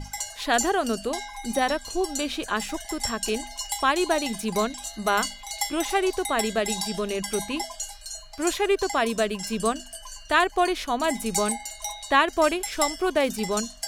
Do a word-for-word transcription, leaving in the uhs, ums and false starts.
সাধারণত, যারা খুব বেশি আসক্ত থাকেন পারিবারিক জীবন বা প্রসারিত পারিবারিক জীবনের প্রতি, প্রসারিত পারিবারিক জীবন, তারপরে সমাজ জীবন, তারপরে সম্প্রদায় জীবন।